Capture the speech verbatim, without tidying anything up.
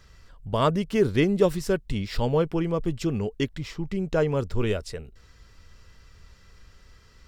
বাঁ দিকের রেঞ্জ অফিসারটি সময় পরিমাপের জন্য একটি শুটিং টাইমার ধরে আছেন।